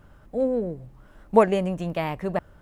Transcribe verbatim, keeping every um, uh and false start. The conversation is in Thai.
อู้บทเรียนจริงๆแกคือแบบ